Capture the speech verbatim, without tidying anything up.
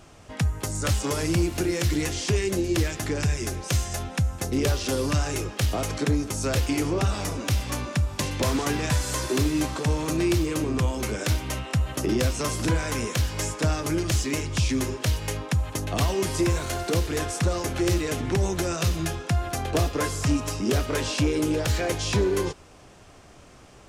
За свои прегрешения каюсь, я желаю открыться и вам. Помолясь у иконы немного, я за здравие ставлю свечу. А у тех, кто предстал перед Богом, попросить я прощения хочу.